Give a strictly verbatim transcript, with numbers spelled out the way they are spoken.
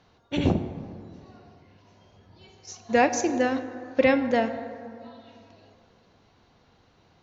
Всегда, всегда. Прям да.